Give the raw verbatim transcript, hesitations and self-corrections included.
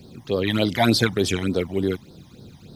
todavía no alcanza el precio de venta al público.